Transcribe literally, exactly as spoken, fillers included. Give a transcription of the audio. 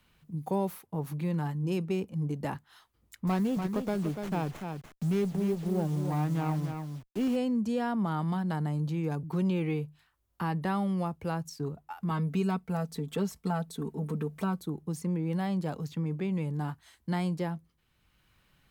Gulf of Guinea n'ebe ndịda ma na-ejikọta Lake Chad n'ebe ugwu ọwụwa anyanwụ. Ihe ndị a ma ama na Naịjirịa gụnyere Adanwa Plateau, Mambila Plateau, Jos Plateau, obodo Plateau, osimiri Niger, osimiri Benue na Niger